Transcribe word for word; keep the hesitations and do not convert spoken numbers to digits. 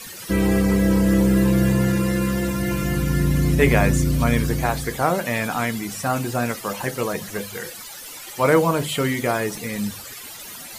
Hey guys, my name is Akash Thakar and I'm the sound designer for Hyperlight Drifter. What I want to show you guys in